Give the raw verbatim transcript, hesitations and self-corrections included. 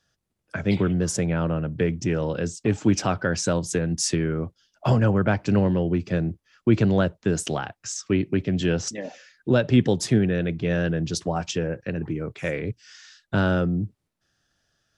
I think we're missing out on a big deal as if we talk ourselves into, oh no, we're back to normal. We can, we can let this lax. We, we can just yeah. let people tune in again and just watch it and it'll be okay. Um,